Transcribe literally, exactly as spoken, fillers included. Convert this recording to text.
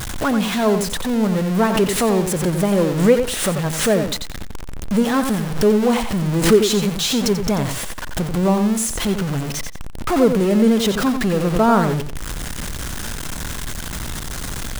one held torn and ragged folds of the veil ripped from her throat, the other the weapon with which she had cheated death, a bronze paperweight, probably a miniature copy of a Bari.